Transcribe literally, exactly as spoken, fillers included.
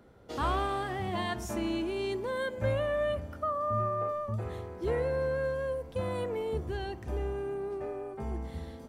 I have seen a miracle. You gave me the clue